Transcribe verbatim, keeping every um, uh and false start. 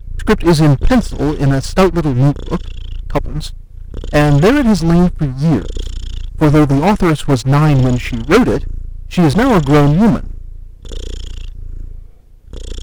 script is in pencil in a stout little notebook, tuppence, and there it has lain for years, for though the authoress was nine when she wrote it, she is now a grown woman.